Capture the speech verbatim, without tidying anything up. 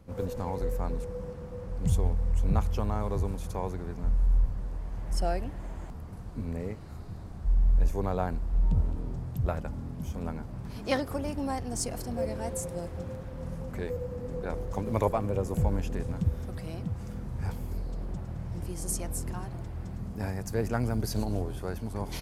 Dann bin ich nach Hause gefahren. Ich muss so zum Nachtjournal oder so muss ich zu Hause gewesen sein. Zeugen? Nee. Ich wohne allein. Leider. Schon lange. Ihre Kollegen meinten, dass Sie öfter mal gereizt wirken. Okay. Ja, kommt immer drauf an, wer da so vor mir steht, ne? Okay. Ja. Und wie ist es jetzt gerade? Ja, jetzt werde ich langsam ein bisschen unruhig, weil ich muss auch